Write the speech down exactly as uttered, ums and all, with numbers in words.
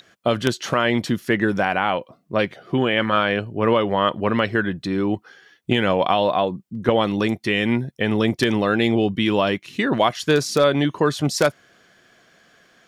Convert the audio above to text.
of just trying to figure that out. Like, who am I? What do I want? What am I here to do? You know, I'll I'll go on LinkedIn, and LinkedIn Learning will be like, here, watch this uh, new course from Seth